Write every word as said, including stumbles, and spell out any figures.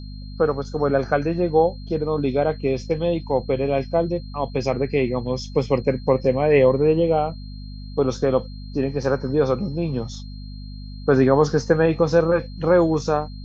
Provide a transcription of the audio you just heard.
pero pues como el alcalde llegó, quieren obligar a que este médico opere el alcalde, a pesar de que, digamos, pues por, ter- por tema de orden de llegada, pues los que lo tienen que ser atendidos son los niños. Pues digamos que este médico se re- rehúsa